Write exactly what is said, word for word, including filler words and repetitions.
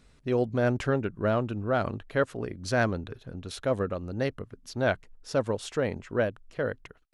The old man turned it round and round, carefully examined it, and discovered on the nape of its neck several strange red characters.